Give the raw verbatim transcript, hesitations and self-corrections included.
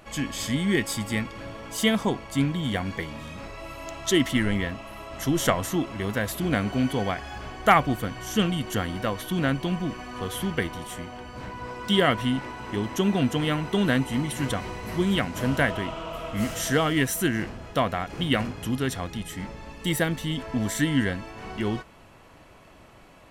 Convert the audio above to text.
至十一月期间，先后经溧阳北移。这批人员除少数留在苏南工作外，大部分顺利转移到苏南东部和苏北地区。第二批由中共中央东南局秘书长温养春带队，于十二月四日到达溧阳竹泽桥地区。第三批五十余人由